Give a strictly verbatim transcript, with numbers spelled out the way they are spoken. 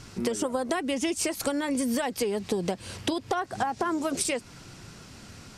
Те, що вода біжить ще з каналізації оттуда. Тут так, а там взагалі